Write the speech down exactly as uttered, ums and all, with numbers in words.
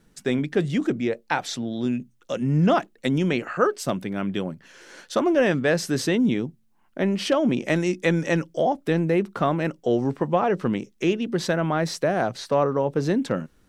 thing because you could be an absolute a nut and you may hurt something I'm doing. So I'm going to invest this in you and show me. And, and, and often they've come and over-provided for me. eighty percent of my staff started off as interns.